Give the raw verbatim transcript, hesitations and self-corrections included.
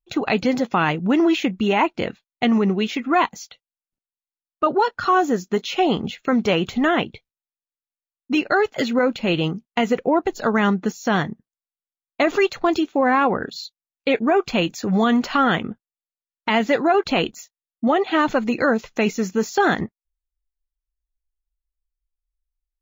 to identify when we should be active and when we should rest. But what causes the change from day to night? The Earth is rotating as it orbits around the Sun. Every twenty-four hours, it rotates one time. As it rotates, one half of the Earth faces the Sun,